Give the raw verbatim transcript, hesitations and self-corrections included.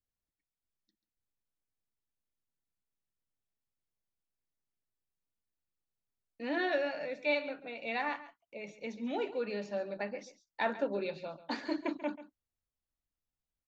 No, no, no, es que me- me- era, es, es muy curioso, me parece harto curioso.